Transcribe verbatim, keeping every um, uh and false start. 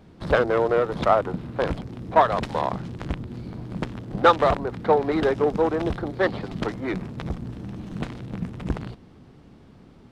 Standing there on the other side of the fence. Part of them are. A number of them have told me they're going to vote in the convention for you.